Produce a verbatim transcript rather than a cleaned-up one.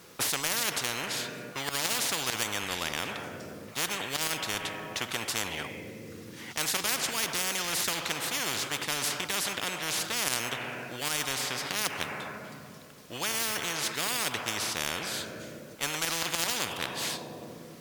The Samaritans, who were also living in the land, didn't want it to continue. And so that's why Daniel is so confused, because he doesn't understand why this has happened. Where is God, he says, in the middle of all of this?